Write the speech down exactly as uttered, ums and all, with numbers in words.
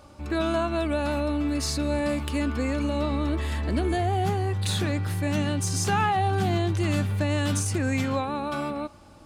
Your love around me so I can't be alone. An electric fence, a silent defense till you are.